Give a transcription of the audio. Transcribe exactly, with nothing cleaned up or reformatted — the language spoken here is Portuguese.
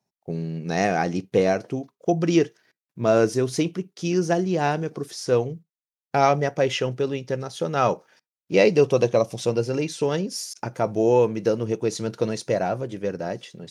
com, né, ali perto, cobrir. Mas eu sempre quis aliar minha profissão à minha paixão pelo internacional. E aí deu toda aquela função das eleições, acabou me dando um reconhecimento que eu não esperava de verdade, não